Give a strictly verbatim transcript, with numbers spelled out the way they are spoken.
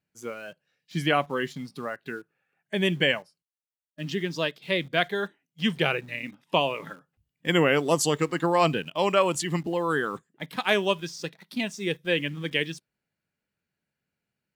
Uh, she's the operations director, and then bails. And Jugin's like, hey, Becker, you've got a name. Follow her. Anyway, let's look at the Corondon. Oh no, it's even blurrier. I, I love this. It's like, I can't see a thing. And then the guy just